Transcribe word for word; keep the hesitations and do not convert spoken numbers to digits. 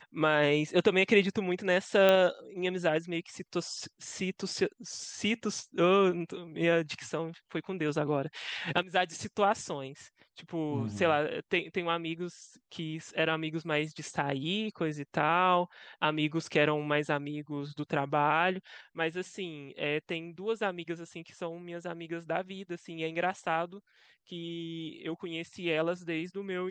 Mas eu também acredito muito nessa em amizades meio que citos, citos, citos, oh, não tô- minha dicção foi com Deus agora. Amizades de situações. Tipo, sei lá, Uhum. tem, tenho amigos que eram amigos mais de sair, coisa e tal, amigos que eram mais amigos do trabalho, mas assim, é, tem duas amigas assim que são minhas amigas da vida, assim, e é engraçado que eu conheci elas desde o meu